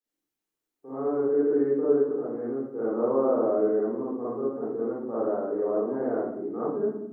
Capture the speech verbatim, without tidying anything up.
Ah, sí, sí, ahorita también este, andaba agregando unas cuantas canciones para llevarme al gimnasio.